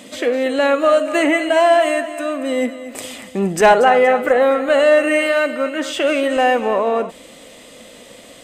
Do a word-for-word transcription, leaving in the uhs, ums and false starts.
শুইলে মদিনায় তুমি জ্বালায়া প্রেমের আগুন শুইলে মদ